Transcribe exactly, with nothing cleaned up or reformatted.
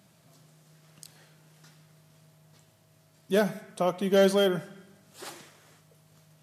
Yeah, talk to you guys later.